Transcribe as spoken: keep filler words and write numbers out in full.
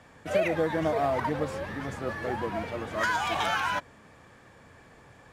They said that they're gonna uh, give us give us the playbook and tell us all this.